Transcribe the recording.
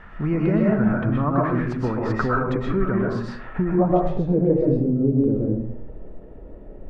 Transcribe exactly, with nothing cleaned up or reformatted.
We again heard Marguerite's voice calling to Prudence, who rushed to her dressing room window.